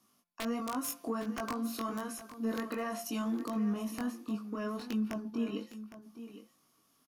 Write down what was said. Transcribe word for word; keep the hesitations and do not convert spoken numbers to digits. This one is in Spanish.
Además cuenta con zonas de recreación con mesas y juegos infantiles.